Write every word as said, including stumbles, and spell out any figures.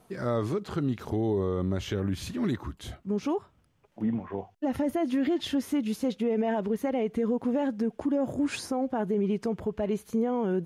À votre micro, euh, ma chère Lucie, on l'écoute. Bonjour. Oui, bonjour. La façade du rez-de-chaussée du siège du M R à Bruxelles a été recouverte de couleur rouge sang par des militants pro-palestiniens euh,